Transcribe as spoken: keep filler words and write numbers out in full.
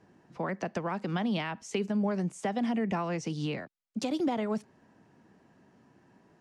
report that the Rocket Money app saved them more than seven hundred dollars a year. Getting better with